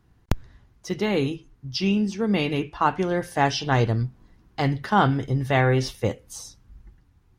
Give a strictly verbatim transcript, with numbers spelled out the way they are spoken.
Today, jeans remain a popular fashion item, and come in various fits.